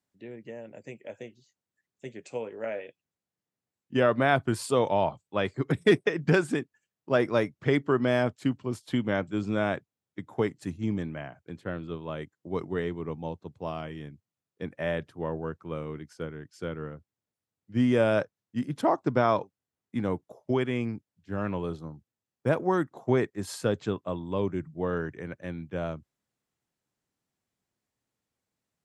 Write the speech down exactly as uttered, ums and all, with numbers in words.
Do it again. I think I think I think you're totally right. Yeah, our math is so off. Like it doesn't like like paper math, two plus two math does not equate to human math in terms of like what we're able to multiply and and add to our workload, et cetera, et cetera. The uh you, you talked about, you know, quitting journalism. That word quit is such a, a loaded word. And and uh